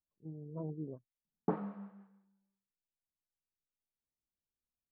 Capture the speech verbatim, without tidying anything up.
Ừ, ngành gì nhỉ?